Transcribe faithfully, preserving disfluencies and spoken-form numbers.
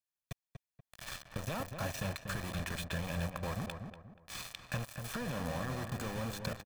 That, I think, pretty interesting and important. And, and furthermore, we can go one step